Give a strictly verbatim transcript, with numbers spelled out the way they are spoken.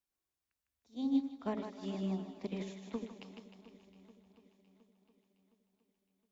Кинь в корзину три штуки.